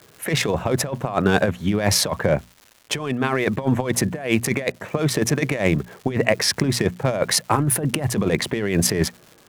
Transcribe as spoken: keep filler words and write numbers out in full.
official hotel partner of U S Soccer. Join Marriott Bonvoy today to get closer to the game with exclusive perks, unforgettable experiences,